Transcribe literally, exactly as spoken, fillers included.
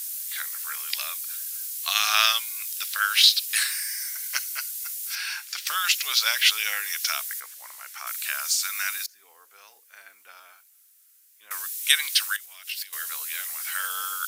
kind of really love. Um, the first, the first was actually already a topic of one of my podcasts, and that is the Orville, and, uh, you know, getting to rewatch the Orville again with her